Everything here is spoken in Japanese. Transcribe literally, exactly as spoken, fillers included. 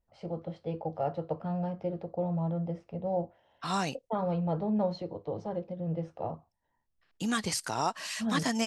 仕事していこうか、ちょっと考えているところもあるんですけど、はい。さんは今どんなお仕事をされてるんですか？今ですか？はい。まだね、